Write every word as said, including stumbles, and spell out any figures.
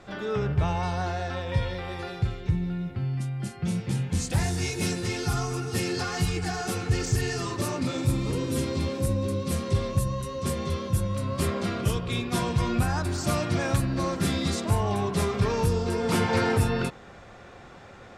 goodbye. Standing in the lonely light of the silver moon, looking over maps of memories for the road.